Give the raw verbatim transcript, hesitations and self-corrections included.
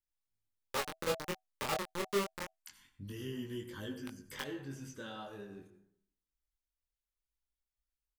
Nee, nee, kalt ist, kalt ist es da. Äh,